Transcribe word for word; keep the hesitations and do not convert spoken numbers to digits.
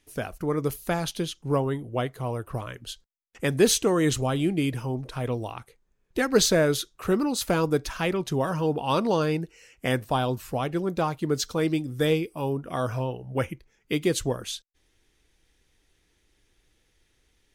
theft, one of the fastest growing white-collar crimes. And this story is why you need Home Title Lock. Deborah says criminals found the title to our home online and filed fraudulent documents claiming they owned our home. Wait, it gets worse.